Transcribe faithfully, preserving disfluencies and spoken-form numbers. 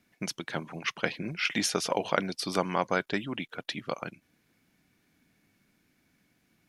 Schädlingsbekämpfung sprechen, schließt das auch eine Zusammenarbeit der Judikative ein.